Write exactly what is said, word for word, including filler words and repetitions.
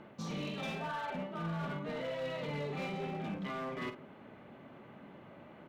She don't like my baby.